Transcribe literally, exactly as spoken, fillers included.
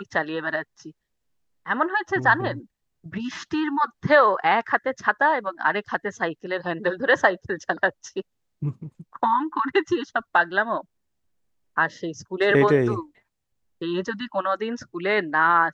চালিয়ে বেড়াচ্ছি। এমন হয়েছে হুম হুম। জানেন, বৃষ্টির মধ্যেও এক হাতে ছাতা এবং আরেক হাতে সাইকেলের হ্যান্ডেল ধরে সাইকেল চালাচ্ছি। কম করেছি এসব পাগলামো? আর সেই স্কুলের সেটাই। বন্ধু, সে যদি কোনোদিন স্কুলে না